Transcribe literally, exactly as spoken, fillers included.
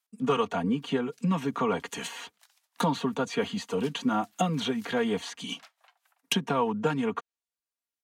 Dorota Nikiel, Nowy Kolektyw. Konsultacja historyczna Andrzej Krajewski. Czytał Daniel